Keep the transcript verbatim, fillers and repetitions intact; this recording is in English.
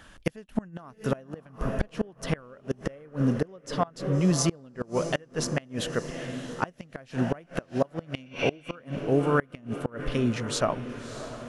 If it were not that I live in perpetual terror of the day when the dilettante New Zealander will edit this manuscript, I think I should write that lovely name over and over again for a page or so.